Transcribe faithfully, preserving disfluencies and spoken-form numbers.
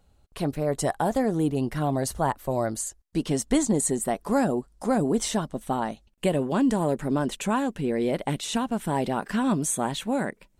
compared to other leading commerce platforms. Because businesses that grow, grow with Shopify. Get a one dollar per month trial period at shopify.com slash work.